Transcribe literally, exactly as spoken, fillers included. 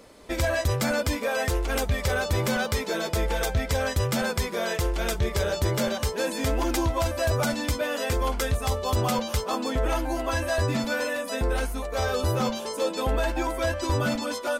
Nesse mundo você vai viver recompensa com mal. Amo branco, mas a diferença entre açúcar e o sal. Sou tão médio feito, mas mosca